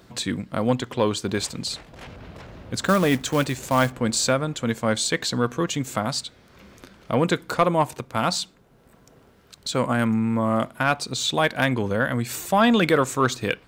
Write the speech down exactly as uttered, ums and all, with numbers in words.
to. I want to close the distance. It's currently twenty-five point seven, twenty-five point six, and we're approaching fast. I want to cut him off at the pass. So I am uh, at a slight angle there, and we finally get our first hit.